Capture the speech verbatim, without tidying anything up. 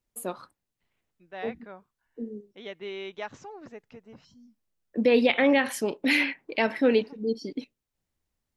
sort. D'accord. Et il y a des garçons ou vous êtes que des filles? Ben, il y a un garçon et après on est toutes des filles.